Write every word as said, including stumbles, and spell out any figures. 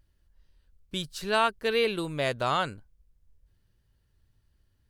पिछला घरेलू मैदान